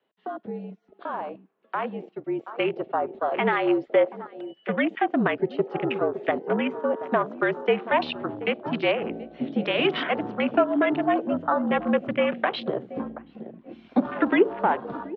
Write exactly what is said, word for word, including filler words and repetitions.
Febreze. Hi. I use Febreze Stagify Plus. And I use this. Febreze has a microchip to control scent release, so it smells first day fresh for fifty days. fifty days? And its refill reminder light means I'll never miss a day of freshness. Febreze Plug.